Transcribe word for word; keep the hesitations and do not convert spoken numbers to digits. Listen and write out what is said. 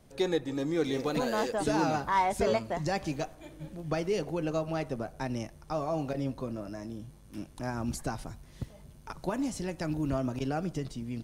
Kennedy na mio limpa na ah selector Jackie by the go laga mwaita ba ane au au ngani mkono nani ah Mustafa kwani selector nguno magilami ten T V